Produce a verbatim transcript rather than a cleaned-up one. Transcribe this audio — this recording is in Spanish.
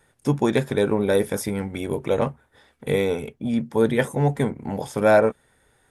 Tú podrías crear un live así en vivo, claro, eh, y podrías como que mostrar